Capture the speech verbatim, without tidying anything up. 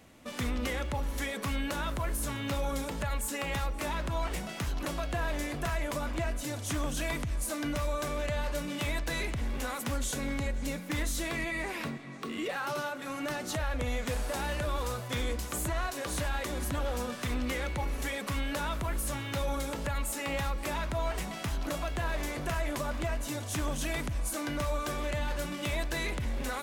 Ты мне пофигу на боль, со мною танцы и алкоголь. Пропадаю и таю в объятиях чужих, со мною рядом не ты. Нас больше нет, не пиши. Я ловлю ночами вертолеты, совершаю взлет. Ты мне пофигу на боль, со мною танцы и алкоголь. Пропадаю и таю в объятиях чужих, со мною рядом не ты.